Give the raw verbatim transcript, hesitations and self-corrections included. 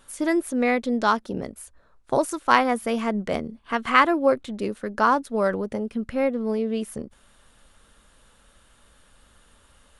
Hidden Samaritan documents, falsified as they had been, have had a work to do for God's word within comparatively recent